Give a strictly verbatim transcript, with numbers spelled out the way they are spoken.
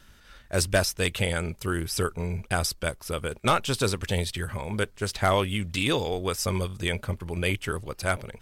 as best they can through certain aspects of it, not just as it pertains to your home, but just how you deal with some of the uncomfortable nature of what's happening.